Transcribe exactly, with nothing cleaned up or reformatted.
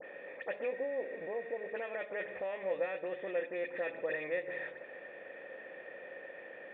क्योंकि दोस्तों इतना बड़ा प्लेटफॉर्म होगा, दो सौ लड़के एक साथ पढ़ेंगे।